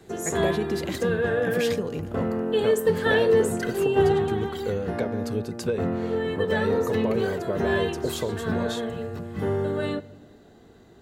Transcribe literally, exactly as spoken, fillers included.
Daar zit dus echt een, een verschil in ook. Ja, het, het voorbeeld is natuurlijk uh, kabinet Rutte twee, waarbij je een campagne had waarbij het of Samsung was